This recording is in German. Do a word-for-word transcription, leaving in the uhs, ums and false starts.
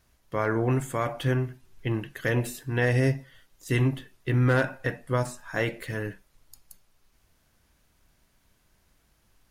Ballonfahrten in Grenznähe sind immer etwas heikel.